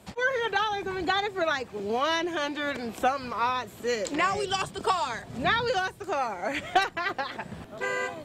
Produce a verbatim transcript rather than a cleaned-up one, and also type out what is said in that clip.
four hundred dollars and we got it for like one hundred and something odd cents. Now we lost the car. Now we lost the car.